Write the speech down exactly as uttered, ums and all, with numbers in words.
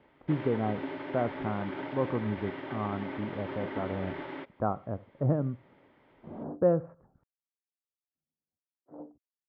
Tuesday night, fast times, local music on B F F dot A M dot F M. Best